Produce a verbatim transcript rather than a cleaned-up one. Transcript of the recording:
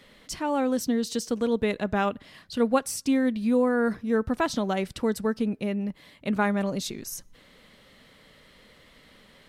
Tell our listeners just a little bit about sort of what steered your your professional life towards working in environmental issues.